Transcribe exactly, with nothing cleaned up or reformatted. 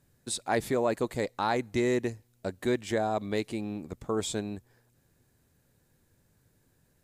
I feel like, okay, I did a good job making the person